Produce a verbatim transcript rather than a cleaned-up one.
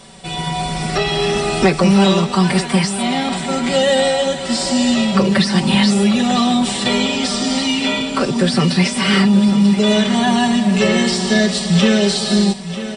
Me conformo con que estés, con que sueñes, con tu sonrisa.